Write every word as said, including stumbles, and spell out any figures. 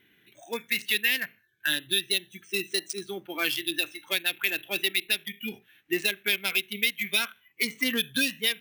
professionnels. Un deuxième succès cette saison pour A G deux R Citroën après la troisième étape du Tour des Alpes-Maritimes et du Var. Et c'est le deuxième